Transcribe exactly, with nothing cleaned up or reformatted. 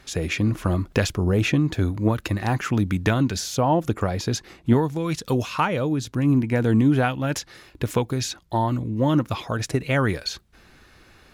From desperation to what can actually be done to solve the crisis, Your Voice Ohio is bringing together news outlets to focus on one of the hardest hit areas.